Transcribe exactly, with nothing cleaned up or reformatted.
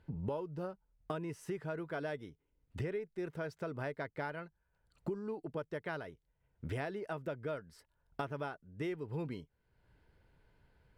बौद्ध अनि सिखहरूका लागि धेरै तीर्थस्थल भएका कारण कुल्लु उपत्यकालाई भ्याली अफ द गड्स अथवा देवभूमि